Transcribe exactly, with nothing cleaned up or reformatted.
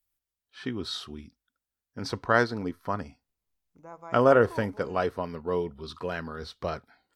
She was sweet and surprisingly funny. I let her think that life on the road was glamorous, but